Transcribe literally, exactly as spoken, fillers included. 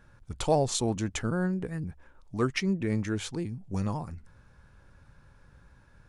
The tall soldier turned and, lurching dangerously, went on.